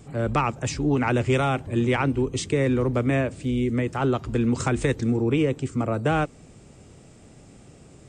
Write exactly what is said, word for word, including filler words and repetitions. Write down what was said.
بعض الشؤون على غرار اللي عنده إشكال ربما فيما يتعلق بالمخالفات المرورية كيف مرادار.